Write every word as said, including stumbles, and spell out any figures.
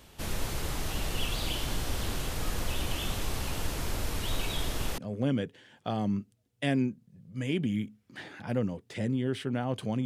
A limit, um, and maybe, I don't know, ten years from now, twenty